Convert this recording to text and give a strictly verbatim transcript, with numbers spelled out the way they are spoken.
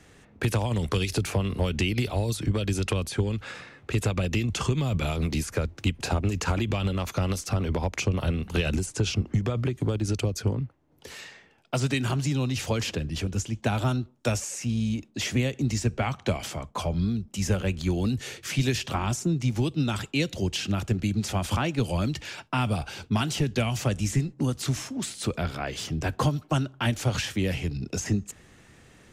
Peter Hornung berichtet von Neu-Delhi aus über die Situation. Peter, bei den Trümmerbergen, die es gerade gibt, haben die Taliban in Afghanistan überhaupt schon einen realistischen Überblick über die Situation? Also den haben sie noch nicht vollständig und das liegt daran, dass sie schwer in diese Bergdörfer kommen, dieser Region. Viele Straßen, die wurden nach Erdrutsch, nach dem Beben zwar freigeräumt, aber manche Dörfer, die sind nur zu Fuß zu erreichen. Da kommt man einfach schwer hin. Es sind